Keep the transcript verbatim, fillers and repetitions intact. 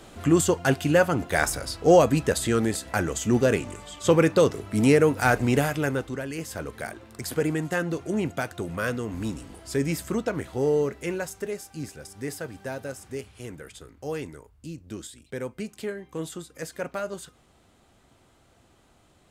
Incluso alquilaban casas o habitaciones a los lugareños. Sobre todo, vinieron a admirar la naturaleza local, experimentando un impacto humano mínimo. Se disfruta mejor en las tres islas deshabitadas de Henderson, Oeno y Ducie, pero Pitcairn, con sus escarpados